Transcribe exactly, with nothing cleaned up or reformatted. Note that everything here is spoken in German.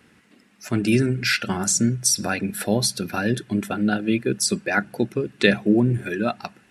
Von diesen Straßen zweigen Forst-, Wald- und Wanderwege zur Bergkuppe der Hohen Hölle ab.